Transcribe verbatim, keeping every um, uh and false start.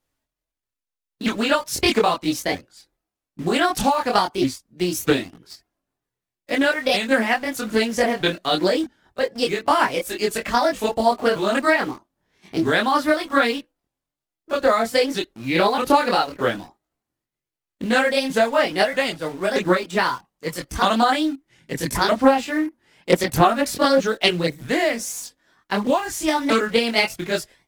You, we don't speak about these things. We don't talk about these these things. In Notre Dame, there have been some things that have been ugly, but you get by. It's a, it's a college football equivalent of Grandma. And Grandma's really great, but there are things that you don't want to talk about with Grandma. Notre Dame's that way. Notre Dame's a really great job. It's a ton of money. It's a ton of pressure. It's a ton of exposure. And with this, I want to see how Notre Dame acts because